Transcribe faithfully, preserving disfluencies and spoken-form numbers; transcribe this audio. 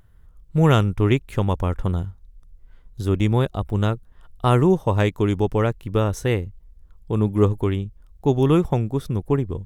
মোৰ আন্তৰিক ক্ষমা প্ৰাৰ্থনা! যদি মই আপোনাক আৰু সহায় কৰিব পৰা কিবা আছে, অনুগ্ৰহ কৰি ক'বলৈ সংকোচ নকৰিব।